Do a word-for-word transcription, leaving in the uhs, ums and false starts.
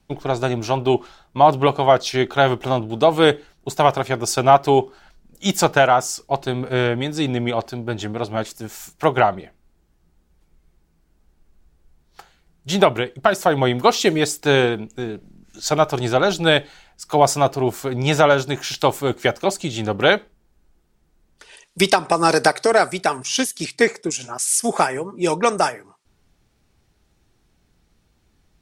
która zdaniem rządu ma odblokować Krajowy Plan Odbudowy. Ustawa trafia do Senatu. I co teraz? O tym, między innymi o tym będziemy rozmawiać w tym w programie. Dzień dobry. Państwa i moim gościem jest senator niezależny z Koła Senatorów Niezależnych Krzysztof Kwiatkowski. Dzień dobry. Witam pana redaktora, witam wszystkich tych, którzy nas słuchają i oglądają.